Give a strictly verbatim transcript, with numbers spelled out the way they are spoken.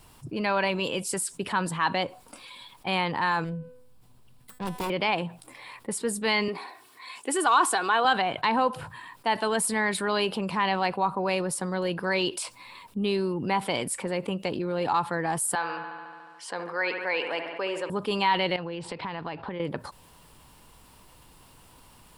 You know what I mean? It just becomes habit and um, day to day. This has been, this is awesome. I love it. I hope that the listeners really can kind of like walk away with some really great new methods, because I think that you really offered us some some great, great like ways of looking at it and ways to kind of like put it into play.